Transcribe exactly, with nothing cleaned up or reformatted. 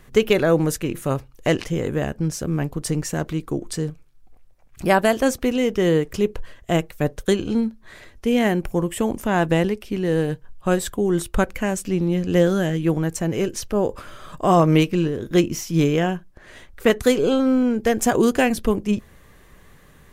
Det gælder jo måske for alt her i verden, som man kunne tænke sig at blive god til. Jeg har valgt at spille et øh, klip af Kvadrillen. Det er en produktion fra Vallekilde Højskoles podcastlinje, lavet af Jonathan Elsborg og Mikkel Riis Jæger. Kvadrillen, den tager udgangspunkt i